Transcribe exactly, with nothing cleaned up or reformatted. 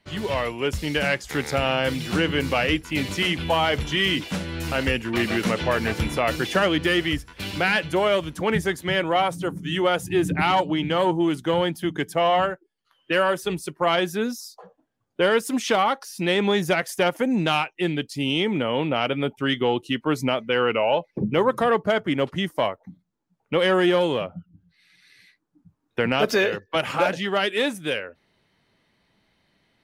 You are listening to Extra Time, driven by A T and T five G. I'm Andrew Wiebe with my partners in soccer, Charlie Davies, Matt Doyle. The twenty-six man roster for the U S is out. We know who is going to Qatar. There are some surprises. There are some shocks, namely Zach Steffen not in the team. No, not in the three goalkeepers, not there at all. No Ricardo Pepi, no P F O C, no Areola. They're not That's there. It. But Haji Wright is there.